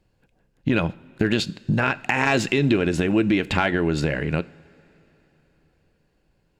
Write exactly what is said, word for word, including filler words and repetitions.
you know, they're just not as into it as they would be if Tiger was there, you know.